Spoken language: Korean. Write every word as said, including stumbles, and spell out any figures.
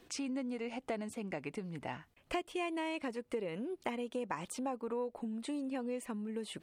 가치 있는 일을 했다는 생각이 듭니다. 타티아나의 가족들은 딸에게 마지막으로 공주인형을 선물로 주고